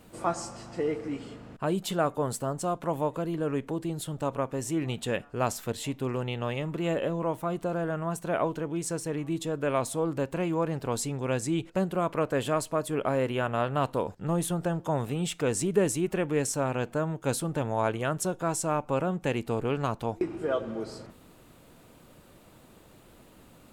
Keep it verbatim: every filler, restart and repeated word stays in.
Fast täglich. Aici, la Constanța, provocările lui Putin sunt aproape zilnice. La sfârșitul lunii noiembrie, Eurofighterele noastre au trebuit să se ridice de la sol de trei ori într-o singură zi pentru a proteja spațiul aerian al NATO. Noi suntem convinși că zi de zi trebuie să arătăm că suntem o alianță ca să apărăm teritoriul NATO.